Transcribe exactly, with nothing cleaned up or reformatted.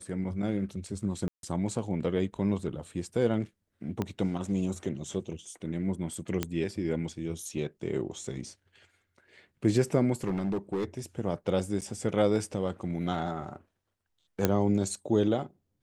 conocíamos nadie, entonces nos empezamos a juntar ahí con los de la fiesta, eran un poquito más niños que nosotros, teníamos nosotros diez y digamos ellos siete o seis. Pues ya estábamos tronando cohetes, pero atrás de esa cerrada estaba como una, era una escuela